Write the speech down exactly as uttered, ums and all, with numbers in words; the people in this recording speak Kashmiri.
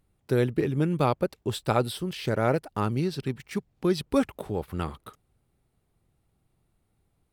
طٲلب علمن باپت استاد سنٛد شرارت آمیز رویہٕ چھ پٔزۍ پٲٹھۍ خوفناک۔